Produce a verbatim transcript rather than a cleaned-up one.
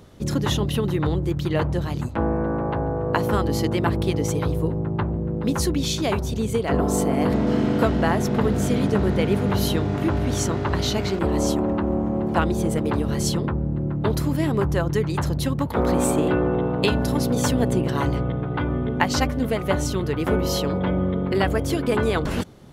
Titre de champion du monde des pilotes de rallye. Afin de se démarquer de ses rivaux, Mitsubishi a utilisé la Lancer comme base pour une série de modèles Evolution plus puissants à chaque génération. Parmi ces améliorations, on trouvait un moteur deux litres turbo-compressé et une transmission intégrale. À chaque nouvelle version de l'Evolution, la voiture gagnait en puissance.